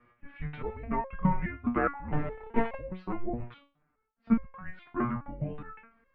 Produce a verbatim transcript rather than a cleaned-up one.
If you tell me not to go near the back room, of course I won't, said the priest, rather bewildered.